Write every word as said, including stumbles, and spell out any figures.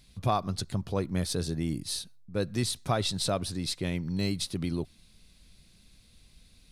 Apartment's a complete mess as it is, but this patient subsidy scheme needs to be looked